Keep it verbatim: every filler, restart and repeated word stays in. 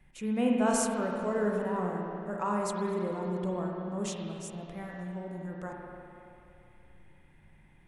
She remained thus for a quarter of an hour, her eyes riveted on the door, motionless and apparently holding her breath.